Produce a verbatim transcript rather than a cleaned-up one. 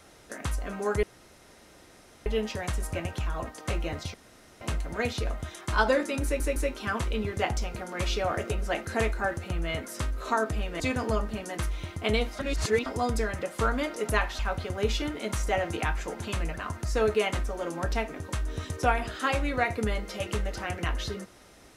insurance, and mortgage insurance is going to count against your income ratio. Other things that count in your debt to income ratio are things like credit card payments, car payments, student loan payments, and if student loans are in deferment, it's actual calculation instead of the actual payment amount. So again, it's a little more technical. So I highly recommend taking the time and actually